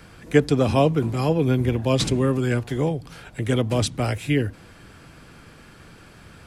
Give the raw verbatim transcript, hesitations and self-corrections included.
get to the hub in Belleville and then get a bus to wherever they have to go and get a bus back here.